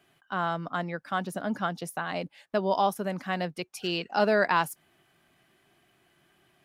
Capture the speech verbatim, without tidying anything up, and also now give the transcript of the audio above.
um, on your conscious and unconscious side that will also then kind of dictate other aspects